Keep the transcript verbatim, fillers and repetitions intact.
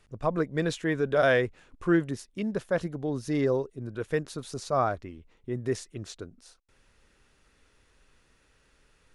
The public ministry of the day proved its indefatigable zeal in the defence of society in this instance.